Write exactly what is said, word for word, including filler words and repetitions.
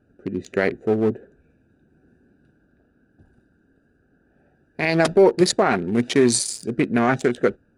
Pretty straightforward. And I bought this one, which is a bit nicer. It's got